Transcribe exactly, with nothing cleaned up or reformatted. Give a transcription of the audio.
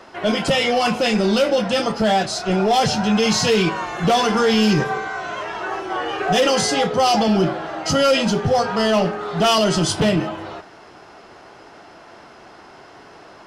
Let me tell you one thing, the liberal Democrats in Washington, D C don't agree either. They don't see a problem with trillions of pork barrel dollars of spending.